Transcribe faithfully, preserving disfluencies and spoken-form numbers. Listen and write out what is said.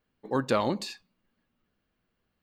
or don't.